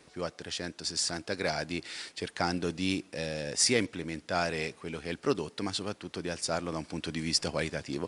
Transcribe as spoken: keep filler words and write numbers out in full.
più a trecentosessanta gradi, cercando di eh, sia implementare quello che è il prodotto, ma soprattutto di alzarlo da un punto di vista qualitativo.